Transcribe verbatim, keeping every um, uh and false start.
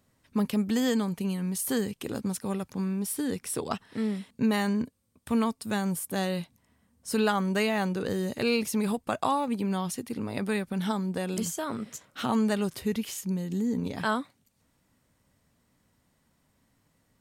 man kan bli någonting inom musik eller att man ska hålla på med musik så. Mm. Men på något vänster så landar jag ändå i, eller liksom jag hoppar av gymnasiet till och med. Jag börjar på en handel, det är sant. handel och turismlinje. Ja.